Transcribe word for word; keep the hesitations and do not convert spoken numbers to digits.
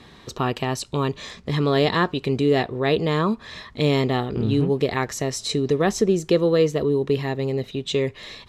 podcast on the Himalaya app. You can do that right now, and um, mm-hmm. you will get access to the rest of these giveaways that we will be having in the future.